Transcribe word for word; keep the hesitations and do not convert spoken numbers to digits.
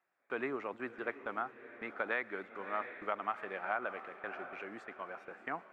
aujourd'hui directement mes collègues du gouvernement fédéral avec lesquels j'ai déjà eu ces conversations.